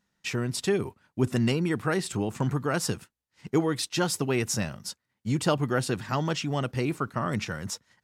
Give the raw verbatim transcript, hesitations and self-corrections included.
insurance too, with the Name Your Price tool from Progressive. It works just the way it sounds. You tell Progressive how much you want to pay for car insurance,